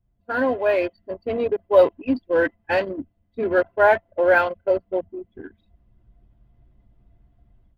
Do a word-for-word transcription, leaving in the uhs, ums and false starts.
Vernal waves continue to flow eastward and to refract around coastal features.